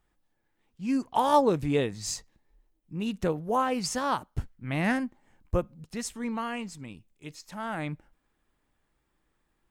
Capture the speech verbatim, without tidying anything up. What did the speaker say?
You, all of yous, need to wise up, man. But this reminds me, it's time